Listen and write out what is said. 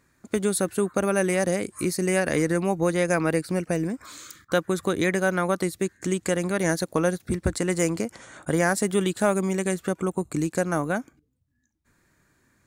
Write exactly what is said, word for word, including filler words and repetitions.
पे जो सबसे ऊपर वाला लेयर है, इस लेयर ये रिमूव हो जाएगा हमारे एक्सएमएल फाइल में। तो आपको इसको ऐड करना होगा, तो इस पर क्लिक करेंगे और यहाँ से कलर फिल पर चले जाएंगे और यहाँ से जो लिखा होगा मिलेगा इस पर आप लोग को क्लिक करना होगा।